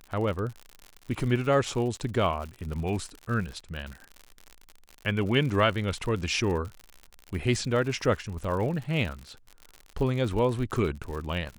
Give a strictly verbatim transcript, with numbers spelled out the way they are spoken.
However, we committed our souls to God in the most earnest manner. And the wind driving us toward the shore, we hastened our destruction with our own hands, pulling as well as we could toward land.